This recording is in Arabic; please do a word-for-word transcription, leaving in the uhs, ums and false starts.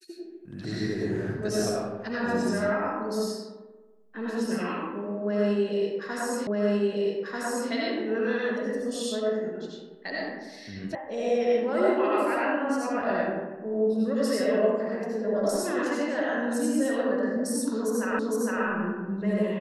بص لتسعة. انا في الزراعه بص انا في الزراعه وحظي حلو ان انا قدرت اخش شويه في المشي حلو. مهم. إيه، البايو معروف عنه ان هو صعب قوي، وبنروح زيارات وحاجات كده، واصلا على فكره انا نسيت زي اقول لك، انا لسه مخلصه العمل امبارح.